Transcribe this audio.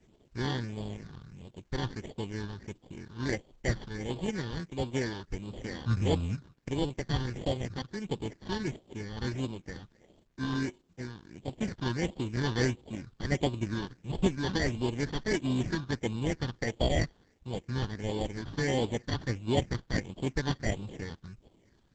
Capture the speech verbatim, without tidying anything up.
этот трахать, чтобы, значит, влез в пястную резину, он туда голову помещает. Вот приводит такая нарисованная картинка, то есть челюсть разинутая, и фактически умеется в нее войти. Она как дверь. Ну, для дверь высотой, и еще где-то метр, полтора, вот, много говорили, все, запрашиваешь дверь, поставить, и ты накарничаешь.